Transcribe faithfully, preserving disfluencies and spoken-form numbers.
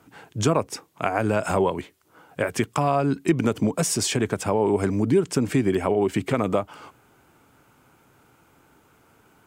جرت على هواوي. اعتقال ابنة مؤسس شركة هواوي وهي المدير التنفيذي لهواوي في كندا